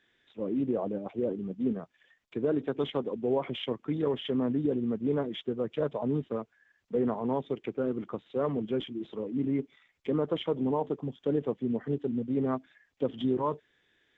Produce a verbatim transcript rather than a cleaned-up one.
الإسرائيلي على أحياء المدينة. كذلك تشهد الضواحي الشرقية والشمالية للمدينة اشتباكات عنيفة بين عناصر كتائب القسام والجيش الإسرائيلي، كما تشهد مناطق مختلفة في محيط المدينة تفجيرات